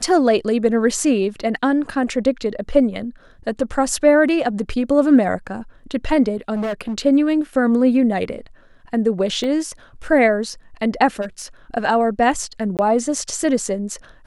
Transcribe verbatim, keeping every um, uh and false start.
till lately been received an uncontradicted opinion that the prosperity of the people of America depended on their continuing firmly united, and the wishes, prayers, and efforts of our best and wisest citizens